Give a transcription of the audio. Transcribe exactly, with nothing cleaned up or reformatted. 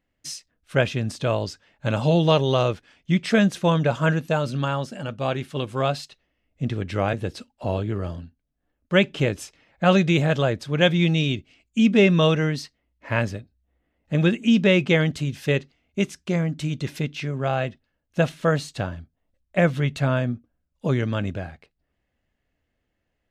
fresh installs, and a whole lot of love, you transformed one hundred thousand miles and a body full of rust into a drive that's all your own. Brake kits, L E D headlights, whatever you need, eBay Motors has it. And with eBay Guaranteed Fit, it's guaranteed to fit your ride the first time, every time, or your money back.